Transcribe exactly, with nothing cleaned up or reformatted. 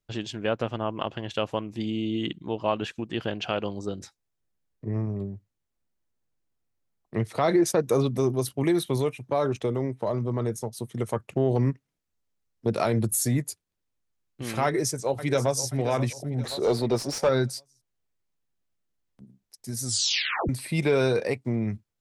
unterschiedlichen Wert davon haben, abhängig davon, wie moralisch gut ihre Entscheidungen sind. Mhm. Die Frage ist halt, also das das Problem ist bei solchen Fragestellungen, vor allem wenn man jetzt noch so viele Faktoren mit einbezieht. Die Mhm. Frage ist jetzt auch wieder, was ist moralisch gut? Also das ist halt, das ist viele Ecken